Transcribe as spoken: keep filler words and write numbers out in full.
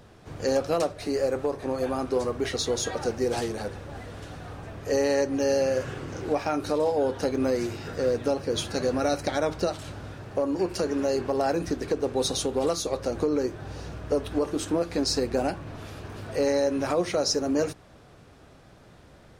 qalabkii airportkuna imaan doona bisha soo socota hadii la yiraahdo een waxaan kale oo tagnay dalka isu tagay Imaaraadka Carabta oo u tagnay ballaarintii dekada Boosaaso oo la socotaan kulay dad warku isku ma keenseegana een hawshaasina meel